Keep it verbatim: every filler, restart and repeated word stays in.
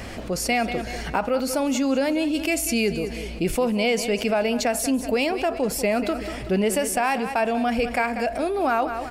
por cento a produção de urânio enriquecido e forneço o equivalente a cinquenta por cento do necessário para uma recarga anual